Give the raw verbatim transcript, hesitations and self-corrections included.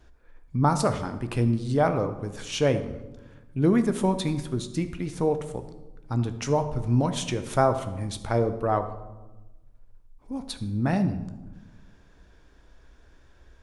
Mazarin became yellow with shame. Louis the Fourteenth was deeply thoughtful, and a drop of moisture fell from his pale brow. What men!